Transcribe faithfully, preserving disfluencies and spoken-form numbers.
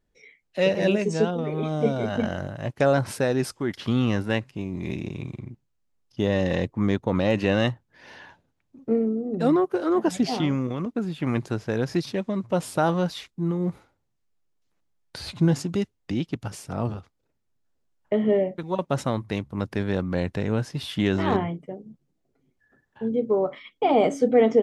É, é Chegamos a assistir legal, é também. uma, é aquelas séries curtinhas, né? Que, que é meio comédia, né? Eu Hum, nunca, eu nunca ah, assisti, legal. um- eu nunca assisti muito essa série. Eu assistia quando passava, acho que no, acho que no S B T que passava. Aham. Chegou a passar um tempo na T V aberta, eu assistia às vezes. Ah, então, de boa. É, Supernatural